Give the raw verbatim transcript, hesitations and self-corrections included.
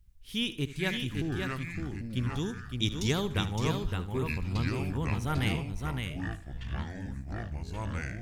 সি এতিয়া কিশোৰ কিন্তু এতিয়াও ডাঙৰ ডাঙৰ সন্মান কৰিব নাজানে নাজানে